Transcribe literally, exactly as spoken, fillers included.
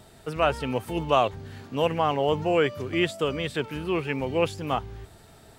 Razbacimo fudbal, normalnu odbojku, isto mi se pridružimo gostima.